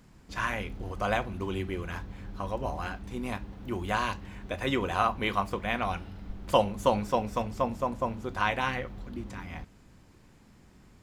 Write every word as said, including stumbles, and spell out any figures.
ใช่โอ้ตอนแรกผมดูรีวิวนะเขาก็บอกว่าที่เนี่ยอยู่ยากแต่ถ้าอยู่แล้วมีความสุขแน่นอนส่งส่งส่งส่งส่งส่งส่งสุดท้ายได้โคตรดีใจอะ